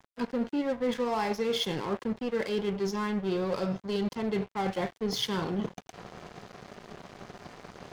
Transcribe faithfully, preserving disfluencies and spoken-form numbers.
A computer visualization or computer-aided design view of the intended project is shown.